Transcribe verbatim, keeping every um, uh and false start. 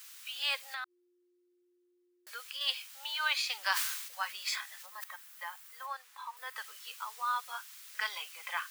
Vietnam ꯑꯗꯨꯒꯤ ꯃꯤꯑꯣꯏꯁꯤꯡꯒ ꯋꯥꯔꯤ ꯁꯥꯅꯕ ꯃꯇꯝꯗ ꯂꯣꯟ ꯐꯥꯎꯅꯗꯕꯒꯤ ꯑꯋꯥꯕꯒ ꯂꯩꯒꯗ꯭ꯔꯥ?